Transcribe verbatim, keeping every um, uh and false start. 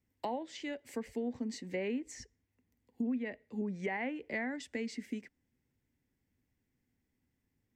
Als je vervolgens weet hoe, je, hoe jij er specifiek